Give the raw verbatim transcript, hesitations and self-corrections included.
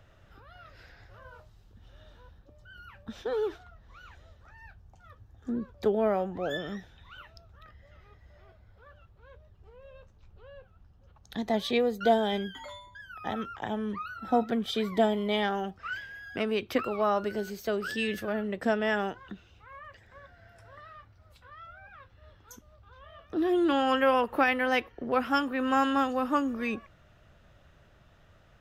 Adorable. I thought she was done. I'm I'm hoping she's done now. Maybe it took a while because he's so huge for him to come out. I know, they're all crying. They're like, we're hungry, Mama, we're hungry.